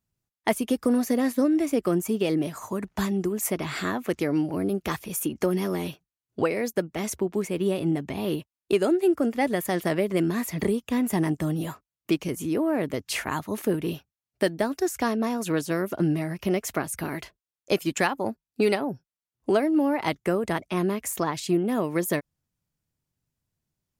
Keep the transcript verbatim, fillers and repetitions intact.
Así que conocerás dónde se consigue el mejor pan dulce to have with your morning cafecito en L A, where's the best pupusería in the Bay, y dónde encontrar la salsa verde más rica en San Antonio. Because you're the travel foodie. The Delta SkyMiles Reserve American Express card. If you travel, you know. Learn more at go.amex slash you know reserve.